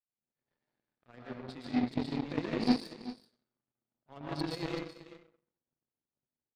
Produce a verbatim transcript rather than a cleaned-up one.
I know teaching, teaching things on this day